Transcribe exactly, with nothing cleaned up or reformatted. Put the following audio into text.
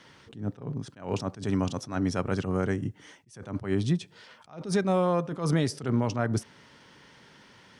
no to śmiało, że na tydzień można co najmniej zabrać rowery i, i sobie tam pojeździć. Ale to jest jedno tylko z miejsc, w którym można jakby